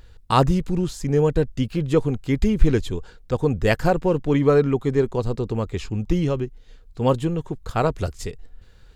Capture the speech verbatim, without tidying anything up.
“আদিপুরুষ” সিনেমাটার টিকিট যখন কেটেই ফেলেছ, তখন দেখার পর পরিবারের লোকেদের কথা তো তোমাকে শুনতেই হবে। তোমার জন্য খুব খারাপ লাগছে।